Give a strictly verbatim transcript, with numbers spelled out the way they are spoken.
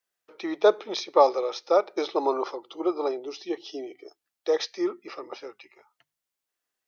L'activitat principal de l'estat és la manufactura de la indústria química, tèxtil i farmacèutica.